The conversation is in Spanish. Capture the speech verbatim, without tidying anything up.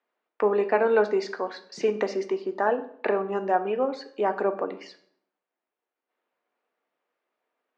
Publicaron los discos Síntesis Digital, Reunión de Amigos y Acrópolis.